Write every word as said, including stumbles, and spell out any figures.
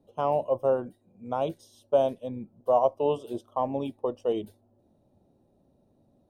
account of her nights spent in brothels is commonly portrayed.